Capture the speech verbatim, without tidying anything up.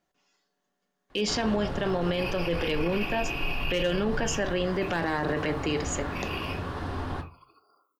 Ella muestra momentos de preguntas, pero nunca se rinde para arrepentirse.